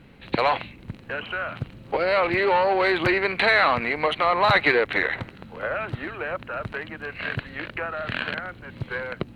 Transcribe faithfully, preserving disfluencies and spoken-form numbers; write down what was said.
Hello? Yes, sir. Well, you always leaving town. You must not like it up here. Well, you left. I figured that if you got out of town, that uh,